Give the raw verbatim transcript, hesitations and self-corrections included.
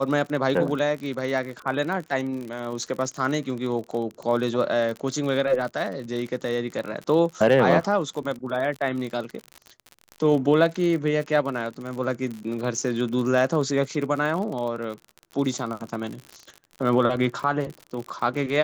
और मैं अपने भाई को अच्छा। बुलाया कि भाई आके खा लेना, टाइम उसके पास था नहीं क्योंकि वो कॉलेज कोचिंग वगैरह जाता है, जेई की तैयारी कर रहा है। तो अरे आया वाह। था, उसको मैं बुलाया टाइम निकाल के। तो बोला कि भैया क्या बनाया, तो मैं बोला कि घर से जो दूध लाया था उसी का खीर बनाया हूँ और पूरी छाना था मैंने। तो मैं बोला कि खा ले, तो खा के गया।